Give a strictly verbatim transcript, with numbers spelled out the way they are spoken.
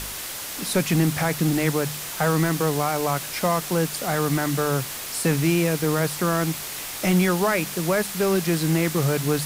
such an impact in the neighborhood. I remember Lilac Chocolates. I remember Sevilla, the restaurant. And you're right, the West Village as a neighborhood was